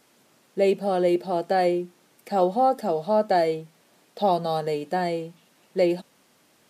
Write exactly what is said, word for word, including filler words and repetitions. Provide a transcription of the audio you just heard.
利婆利婆帝，求呵求呵帝，陀羅尼帝，利